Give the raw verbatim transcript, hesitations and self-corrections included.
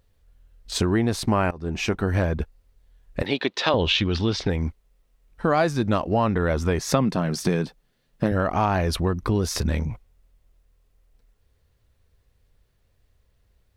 Serena smiled and shook her head, and he could tell she was listening. Her eyes did not wander as they sometimes did, and her eyes were glistening.